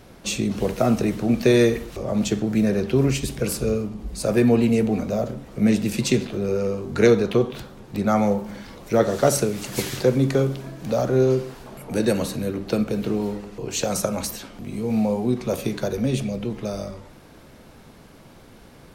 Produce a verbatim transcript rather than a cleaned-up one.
Și important, trei puncte, am început bine returul și sper să, să avem o linie bună, dar un meci dificil, greu de tot. Dinamo joacă acasă, echipă puternică, dar vedem, o să ne luptăm pentru șansa noastră. Eu mă uit la fiecare meci, mă duc la